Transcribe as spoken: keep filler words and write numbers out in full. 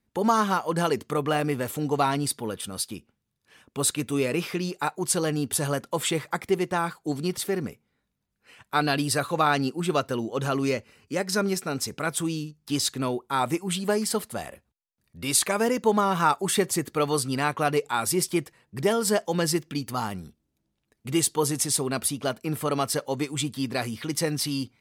Pomáhá odhalit problémy ve fungování společnosti. Poskytuje rychlý a ucelený přehled o všech aktivitách uvnitř firmy. Analýza chování uživatelů odhaluje, jak zaměstnanci pracují, tisknou a využívají software. Discovery pomáhá ušetřit provozní náklady a zjistit, kde lze omezit plýtvání. K dispozici jsou například informace o využití drahých licencí,